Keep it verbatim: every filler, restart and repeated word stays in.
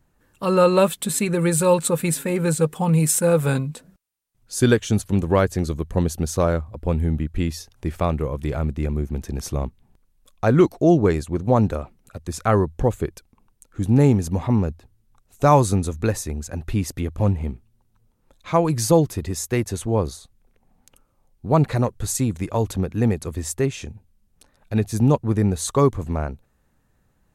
Allah loves to see the results of His favors upon His servant. Selections from the writings of the promised Messiah, upon whom be peace, the founder of the Ahmadiyya movement in Islam. I look always with wonder at this Arab prophet, whose name is Muhammad. Thousands of blessings and peace be upon him. How exalted his status was. One cannot perceive the ultimate limit of his station, and it is not within the scope of man